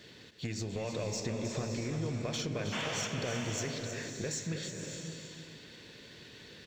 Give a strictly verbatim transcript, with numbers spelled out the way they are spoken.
Jesu Wort aus dem Evangelium: Wasche beim Fasten dein Gesicht, lässt mich